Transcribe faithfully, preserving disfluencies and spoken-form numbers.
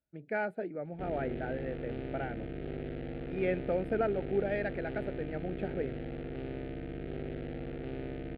mi casa y vamos a bailar desde temprano. Y entonces la locura era que la casa tenía muchas velas.